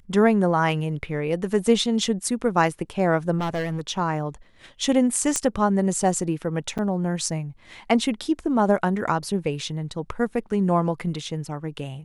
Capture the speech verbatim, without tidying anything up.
During the lying-in period, the physician should supervise the care of the mother and the child, should insist upon the necessity for maternal nursing, and should keep the mother under observation until perfectly normal conditions are regained.